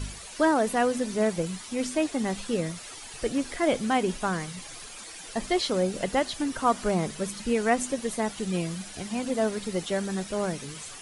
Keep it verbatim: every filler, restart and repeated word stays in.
Well, as I was observing, you're safe enough here, but you've cut it mighty fine. Officially, a Dutchman called Brandt was to be arrested this afternoon and handed over to the German authorities.